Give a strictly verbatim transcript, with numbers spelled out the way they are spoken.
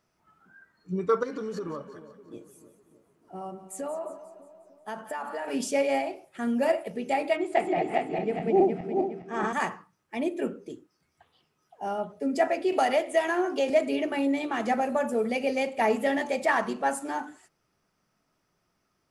स्मिताताई तुम्ही सुरुवात करा. सो आजचा आपला विषय आहे हंगर, एपिटाईट आणि सटाईट, आहार आणि तृप्ती. तुमच्यापैकी बरेच जण गेले दीड महिने माझ्या बरोबर जोडले गेलेत. काही जण त्याच्या आधीपासनं